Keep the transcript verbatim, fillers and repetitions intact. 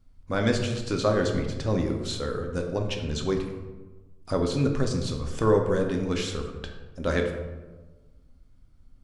My mistress desires me to tell you, sir, that luncheon is waiting. I was in the presence of a thoroughbred English servant, and I had